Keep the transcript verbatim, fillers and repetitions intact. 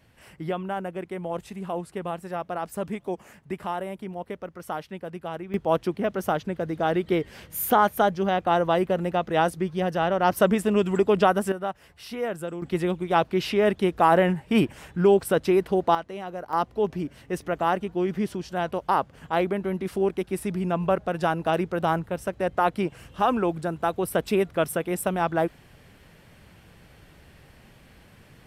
यमुनानगर के mortuary house के बाहर से, जहां पर आप सभी को दिखा रहे हैं कि मौके पर प्रशासनिक अधिकारी भी पहुंच चुके हैं। प्रशासनिक अधिकारी के साथ साथ जो है कार्रवाई करने का प्रयास भी किया जा रहा है। और आप सभी से वीडियो को ज़्यादा से ज़्यादा शेयर ज़रूर कीजिएगा, क्योंकि आपके शेयर के कारण ही लोग सचेत हो पाते हैं। अगर आपको भी इस प्रकार की कोई भी सूचना है तो आप आई बी एन ट्वेंटी फोर के किसी भी नंबर पर जानकारी प्रदान कर सकते हैं, ताकि हम लोग जनता को सचेत कर सके। इस समय आप लाइव